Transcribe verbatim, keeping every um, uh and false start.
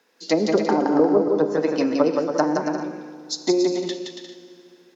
tend to have lower specific impulse than state